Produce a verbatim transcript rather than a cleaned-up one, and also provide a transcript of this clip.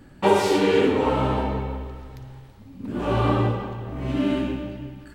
希望